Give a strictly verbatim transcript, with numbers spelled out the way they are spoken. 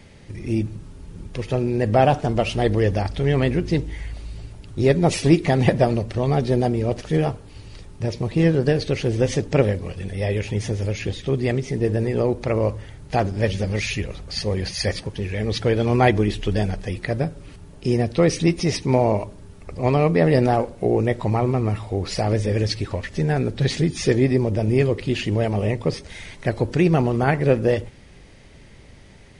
i pošto ne baratam baš najbolje datumima, međutim jedna slika nedavno pronađena mi je otkrila da smo hiljadu devetsto šezdeset prve. godine, ja još nisam završio studij, mislim da je Danilo upravo tad već završio svoju svetsku književnost kao jedan od najboljih studenata ikada. I na toj slici smo, ona je objavljena u nekom almanahu Saveza jevrejskih opština, na toj slici se vidimo Danilo, Kiš i moja malenkost kako primamo nagrade